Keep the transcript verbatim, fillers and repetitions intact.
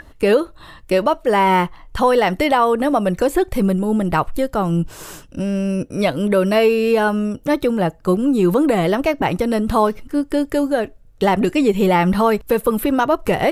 Kiểu kiểu bắp là thôi làm tới đâu, nếu mà mình có sức thì mình mua mình đọc, chứ còn um, nhận donate um, nói chung là cũng nhiều vấn đề lắm các bạn, cho nên thôi cứ cứ cứ làm được cái gì thì làm thôi. Về phần phim Ma Bóp kể